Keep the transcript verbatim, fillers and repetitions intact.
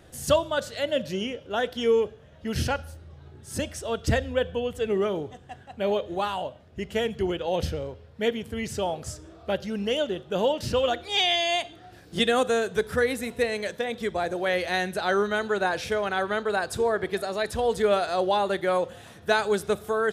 So much energy, like you you shot six or ten Red Bulls in a row. Now, wow, he can't do it all show. Maybe three songs, but you nailed it. The whole show, like, yeah. You know, the, the crazy thing, thank you, by the way, and I remember that show and I remember that tour because, as I told you a, a while ago, that was the first